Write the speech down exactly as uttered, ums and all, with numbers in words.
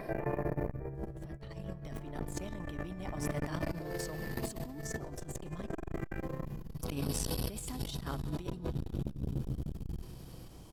Verteilung der finanziellen Gewinne aus der Datennutzung zugunsten unseres Gemeinwohls. Deshalb starten wir in